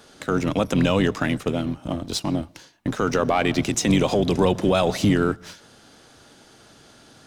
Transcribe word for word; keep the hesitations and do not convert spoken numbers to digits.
encouragement. Let them know you're praying for them. Uh, just want to encourage our body to continue to hold the rope well here.